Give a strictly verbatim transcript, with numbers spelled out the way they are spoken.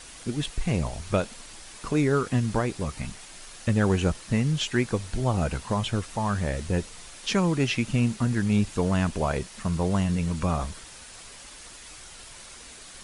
It was pale, but clear and bright-looking, and there was a thin streak of blood across her forehead that showed as she came underneath the lamplight from the landing above.